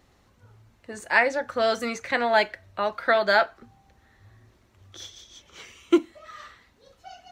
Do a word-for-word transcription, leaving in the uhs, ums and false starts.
His eyes are closed and he's kind of like all curled up.